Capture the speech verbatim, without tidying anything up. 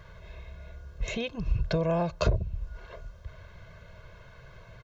фильм дурак